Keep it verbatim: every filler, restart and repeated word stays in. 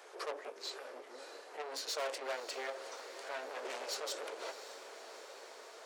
problems um, in the society around here and, and in this hospital.